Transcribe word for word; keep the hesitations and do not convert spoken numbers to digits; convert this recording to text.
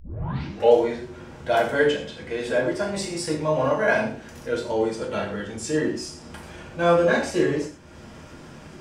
always divergent. Okay, so every time you see sigma one over n, there's always a divergent series. Now the next series